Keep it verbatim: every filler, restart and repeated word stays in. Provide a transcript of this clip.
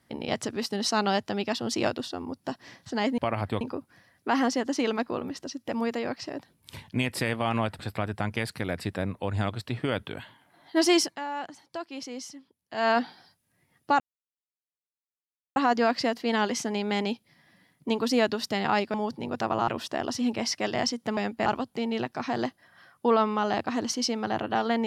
niin et sä pystynyt sanoa, että mikä sun sijoitus on, mutta sä näit Parhaat niin kuin vähän sieltä silmäkulmista sitten muita juoksijoita. Niin, että se ei vaan ole, että kun se laitetaan keskelle, että siitä on ihan oikeasti hyötyä. No siis äh, toki siis äh, parhaat juoksijat finaalissa niin meni niin kuin sijoitusten ja aika muut niin kuin tavallaan arusteella siihen keskelle ja sitten me arvottiin niille kahdelle ulommalle ja kahdelle sisimmälle radalle, niin